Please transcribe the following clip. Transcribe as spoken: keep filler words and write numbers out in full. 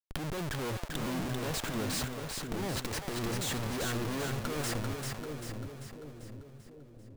Inventor to be industrious. Most spaces should be unreal.